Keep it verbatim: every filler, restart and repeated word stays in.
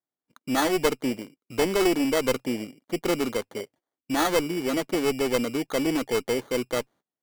ನಾವು ಬರ್ತೀವಿ, ಬೆಂಗಳೂರಿಂದ ಬರ್ತೀವಿ ಚಿತ್ರದುರ್ಗಕ್ಕೆ. ನಾವಲ್ಲಿ ಒನಕೆ ಓಬವ್ವನದು ಕಲ್ಲಿನ ಕೋಟೆ ಸ್ವಲ್ಪ